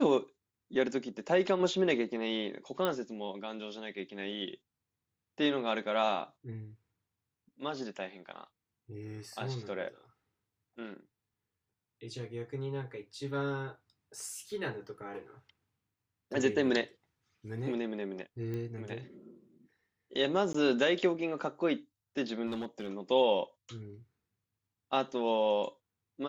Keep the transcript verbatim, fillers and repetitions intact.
をやるときって体幹も締めなきゃいけない、股関節も頑丈じゃなきゃいけないっていうのがあるから、うん。マジで大変かな。えー、そうなんだ。足トレ。うん。え、じゃあ逆になんか一番好きなのとかあるの？あ、絶対胸。胸胸胸胸。えー、なんで？胸。いや、まず大胸筋がかっこいいって自分の持ってるのと、うん。あと、ま